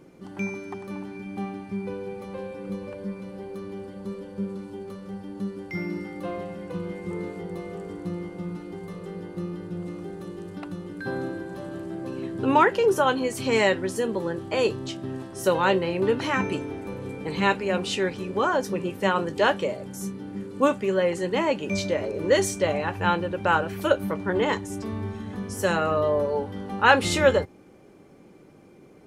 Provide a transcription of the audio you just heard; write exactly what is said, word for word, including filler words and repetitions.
The markings on his head resemble an H, so I named him Happy. And happy I'm sure he was when he found the duck eggs. Whoopie lays an egg each day, and this day I found it about a foot from her nest. So I'm sure that